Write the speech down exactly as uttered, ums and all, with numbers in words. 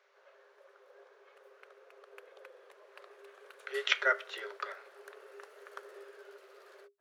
Печь-коптилка.